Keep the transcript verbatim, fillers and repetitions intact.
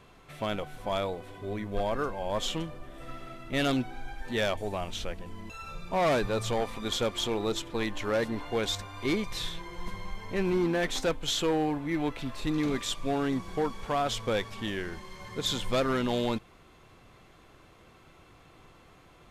Find a phial of holy water. Awesome. And I'm... yeah, hold on a second. Alright, that's all for this episode of Let's Play Dragon Quest eight. In the next episode, we will continue exploring Port Prospect here. This is Veteran Owen.